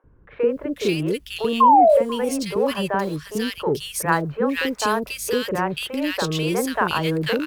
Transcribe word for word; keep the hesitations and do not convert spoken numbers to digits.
क्षेत्र के लिए उन्नीस जनवरी दो हज़ार इक्कीस को राज्यों के साथ एक राष्ट्रीय सम्मेलन का आयोजन